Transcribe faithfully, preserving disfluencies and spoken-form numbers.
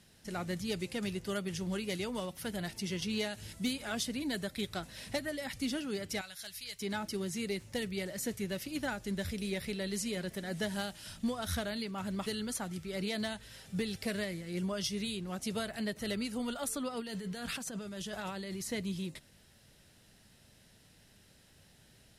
العددية بكامل تراب الجمهورية اليوم وقفة احتجاجية بعشرين دقيقة. هذا الاحتجاج يأتي على خلفية نعت وزير التربية الأساتذة في إذاعة داخلية خلال زيارة أداها مؤخرا لمعهد محمد المسعدي بأريانا بالكراية المؤجرين، واعتبار أن التلاميذ هم الأصل وأولاد الدار حسب ما جاء على لسانه.